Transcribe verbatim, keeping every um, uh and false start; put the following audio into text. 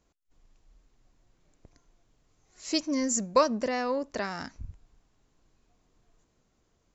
фитнес бодрое утро